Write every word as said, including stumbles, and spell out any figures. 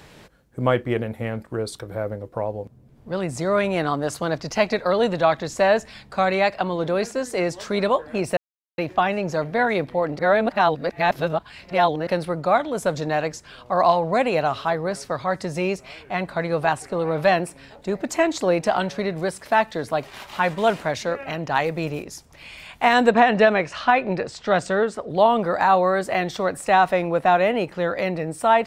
who might be at enhanced risk of having a problem. Really zeroing in on this one. If detected early, the doctor says cardiac amyloidosis is treatable. He says the findings are very important. Americans, regardless of genetics, are already at a high risk for heart disease and cardiovascular events, due potentially to untreated risk factors like high blood pressure and diabetes. And the pandemic's heightened stressors, longer hours, and short staffing without any clear end in sight